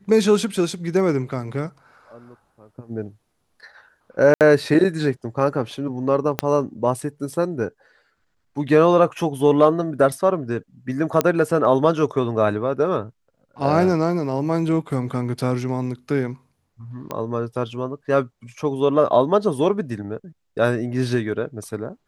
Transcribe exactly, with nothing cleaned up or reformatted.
Gitmeye çalışıp çalışıp gidemedim kanka. Anladım kankam benim. Ee, şey diyecektim kankam, şimdi bunlardan falan bahsettin sen de. Bu genel olarak çok zorlandığın bir ders var mıydı? Bildiğim kadarıyla sen Almanca okuyordun galiba, değil mi? Ee, Aynen aynen Almanca okuyorum kanka, tercümanlıktayım. hı hı, Almanca tercümanlık. Ya çok zorlan. Almanca zor bir dil mi? Yani İngilizceye göre mesela.